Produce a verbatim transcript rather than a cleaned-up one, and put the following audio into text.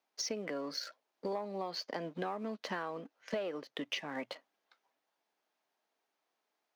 Singles, Long Lost and Normal Town failed to chart.